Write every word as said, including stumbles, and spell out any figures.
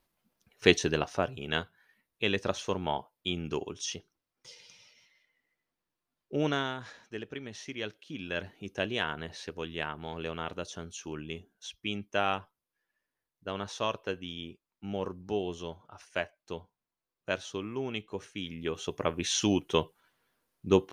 fece della farina e le trasformò in dolci. Una delle prime serial killer italiane, se vogliamo, Leonarda Cianciulli, spinta da una sorta di morboso affetto verso l'unico figlio sopravvissuto dopo